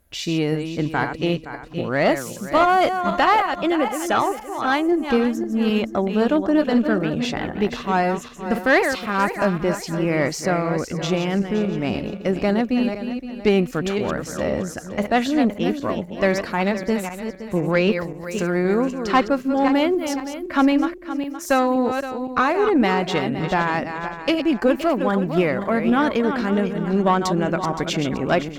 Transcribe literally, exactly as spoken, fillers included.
she is in fact a Taurus, but that in and of itself kind of gives me a little bit of information, because the first half of this year, so Jan through May, is going to be big for Tauruses, especially in April. There's kind of this breakthrough type of moment coming. So I would imagine that it'd be good for one year, or if not, it would kind of move on to another opportunity. Like